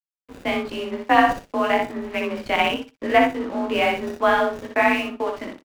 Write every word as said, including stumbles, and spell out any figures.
send you the first four lessons of English J, the lesson audios, as well as the very important